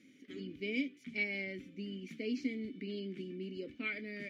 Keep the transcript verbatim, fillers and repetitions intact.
event as the station being the media partner